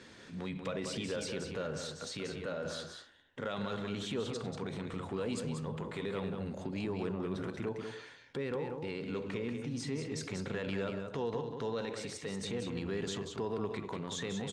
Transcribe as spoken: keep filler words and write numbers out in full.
muy parecida a ciertas, a ciertas ramas religiosas, como por ejemplo el judaísmo, ¿no? Porque él era un, un judío, bueno, luego se retiró. Pero eh, lo que él dice es que en realidad todo, toda la existencia, el universo, todo lo que conocemos,